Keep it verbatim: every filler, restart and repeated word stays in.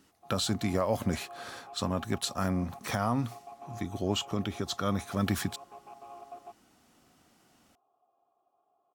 Das sind die ja auch nicht, sondern da gibt es einen Kern. Wie groß könnte ich jetzt gar nicht quantifizieren.